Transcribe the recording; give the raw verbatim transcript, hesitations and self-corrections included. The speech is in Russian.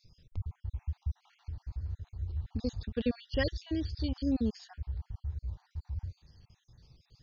Достопримечательности Дениса.